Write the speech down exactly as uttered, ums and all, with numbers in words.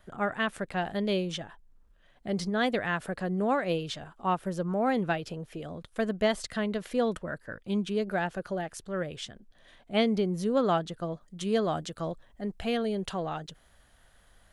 are Africa and Asia, and neither Africa nor Asia offers a more inviting field for the best kind of field worker in geographical exploration and in zoological, geological, and paleontological